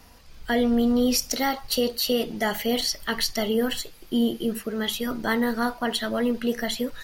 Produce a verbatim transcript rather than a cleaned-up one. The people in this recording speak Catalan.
El ministre txetxè d'Afers Exteriors i Informació va negar qualsevol implicació